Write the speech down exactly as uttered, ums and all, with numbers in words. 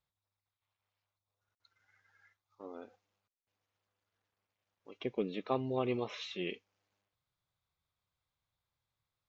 はい。まあ結構時間もありますし、